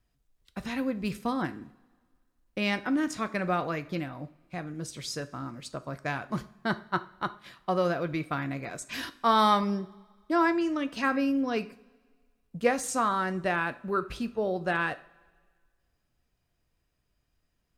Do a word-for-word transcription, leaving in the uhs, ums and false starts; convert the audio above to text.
I thought it would be fun. And I'm not talking about like, you know, having Mister Sith on or stuff like that. Although that would be fine, I guess. Um, no, I mean like having like guests on that were people that